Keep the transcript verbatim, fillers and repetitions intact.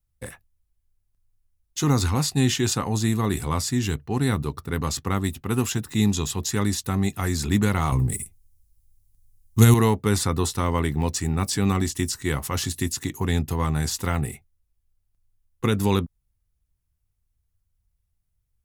Čoraz hlasnejšie sa ozývali hlasy, že poriadok treba spraviť predovšetkým so socialistami aj s liberálmi. V Európe sa dostávali k moci nacionalisticky a fašisticky orientované strany. Predvolebné